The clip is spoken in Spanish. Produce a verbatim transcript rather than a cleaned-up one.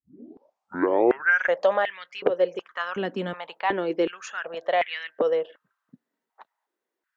La obra retoma el motivo del dictador latinoamericano y del uso arbitrario del poder.